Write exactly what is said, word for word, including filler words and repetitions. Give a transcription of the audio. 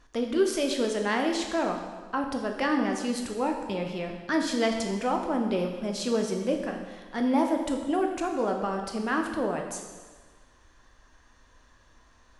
They do say she was an Irish girl, out of a gang as used to work near here, and she let him drop one day when she was in liquor, and never took no trouble about him afterwards.